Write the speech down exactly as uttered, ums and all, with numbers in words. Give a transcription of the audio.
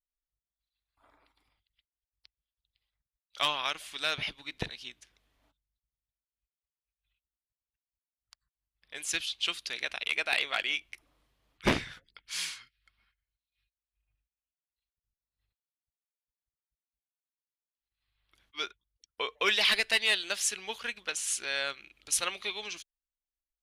اه عارفه، لا بحبه جدا اكيد. انسبشن شفته يا جدع، يا جدع عيب عليك. ب- قول لي حاجة تانية لنفس المخرج بس، آم، بس انا ممكن اكون مشفتهاش.